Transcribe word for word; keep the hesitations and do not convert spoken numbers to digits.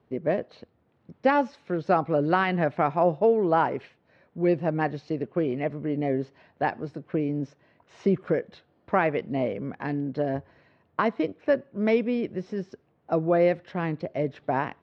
Elizabeth does, for example, align her for her whole life with Her Majesty the Queen. Everybody knows that was the Queen's secret private name, and uh, I think that maybe this is a way of trying to edge back